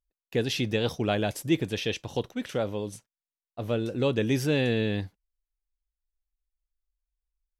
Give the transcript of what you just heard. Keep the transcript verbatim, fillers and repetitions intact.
כאיזושהי דרך אולי להצדיק את זה שיש פחות quick travels, אבל לא יודע, לי זה...